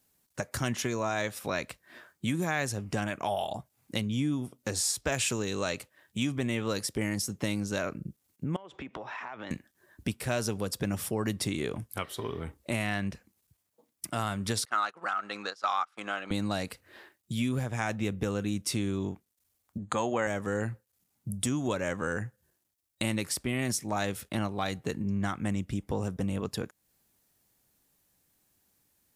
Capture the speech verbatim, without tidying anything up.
the country life. Like, you guys have done it all. And you especially, like, you've been able to experience the things that most people haven't because of what's been afforded to you. Absolutely. And um, just kind of like rounding this off, you know what I mean? Like, you have had the ability to go wherever, do whatever, and experience life in a light that not many people have been able to.